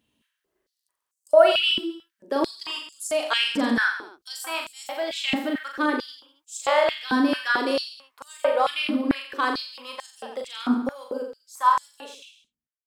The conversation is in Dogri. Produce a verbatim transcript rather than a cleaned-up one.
कोई नी दऊं तरीक तुसे आई जाना असें महफिल शहफिल बखानी शैल गाने गाने थोड़े रौने रूने खाने पीने दा इंतजाम होग सारा किश